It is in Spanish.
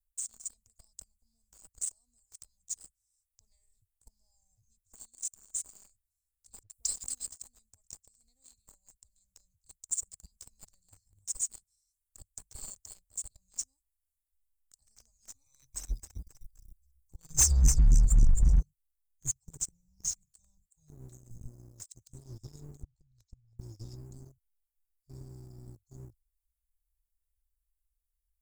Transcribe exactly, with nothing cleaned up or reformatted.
Sí, siempre cuando tengo como un día pesado me gusta mucho poner como mi playlist que dice todo lo que me gusta, no importa qué género, y lo voy poniendo y pues siento como que me relaja. No sé si te, te, te, te pasa lo mismo, haces lo mismo. Pues sí, sí, sí, sí. Escucho música cuando estoy trabajando, cuando estoy manejando, eh, cuando